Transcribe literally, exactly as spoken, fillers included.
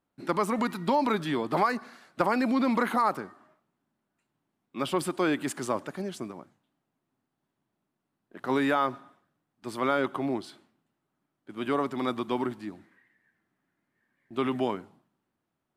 Треба зробити добре діло. Давай, давай не будемо брехати. Нашовся той, який сказав, та, звісно, давай. І коли я дозволяю комусь підбадьорювати мене до добрих діл, до любові,